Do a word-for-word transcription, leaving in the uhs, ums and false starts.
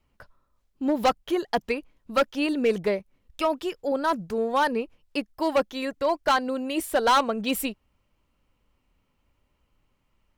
ਮੁਵੱਕਿਲ ਅਤੇ ਵਕੀਲ ਮਿਲ ਗਏ ਕਿਉਂਕਿ ਉਨ੍ਹਾਂ ਦੋਵਾਂ ਨੇ ਇੱਕੋ ਵਕੀਲ ਤੋਂ ਕਾਨੂੰਨੀ ਸਲਾਹ ਮੰਗੀ ਸੀ।